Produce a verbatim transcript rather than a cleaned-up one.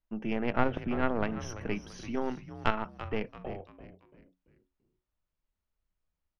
Tiene al final la inscripción A D O.